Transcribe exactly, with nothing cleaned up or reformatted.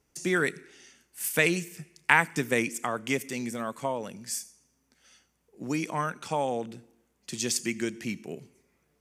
Spirit, faith activates our giftings and our callings. We aren't called to just be good people.